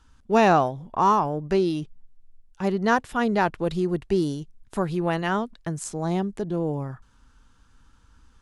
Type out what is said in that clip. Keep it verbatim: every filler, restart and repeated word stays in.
Well, I'll be—" I did not find out what he would be, for he went out and slammed the door.